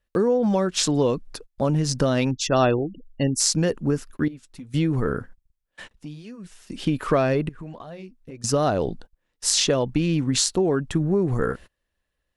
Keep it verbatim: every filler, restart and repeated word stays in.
Earl March looked on his dying child, and smit with grief to view her. The youth, he cried, whom I exiled, shall be restored to woo her.